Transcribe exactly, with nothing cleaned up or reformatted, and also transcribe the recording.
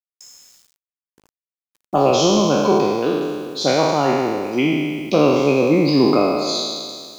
A la zona de Coppell s'agafa aigua del riu per als regadius locals.